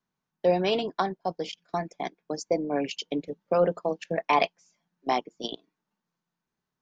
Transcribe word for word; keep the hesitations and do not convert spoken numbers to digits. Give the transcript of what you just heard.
The remaining unpublished content was then merged into "Protoculture Addicts" magazine.